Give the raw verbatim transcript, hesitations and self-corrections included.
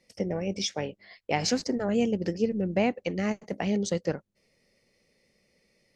النوعية دي شوية. يعني شفت النوعية اللي بتغير من باب إنها تبقى هي المسيطرة.